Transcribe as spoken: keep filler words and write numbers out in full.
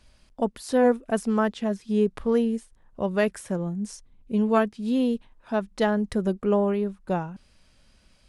Observe as much as ye please of excellence in what ye have done to the glory of God.